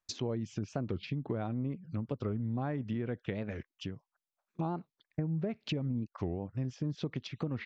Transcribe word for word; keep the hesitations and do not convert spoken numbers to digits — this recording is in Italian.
suoi sessantacinque anni non potrei mai dire che è vecchio, ma è un vecchio amico, nel senso che ci conosciamo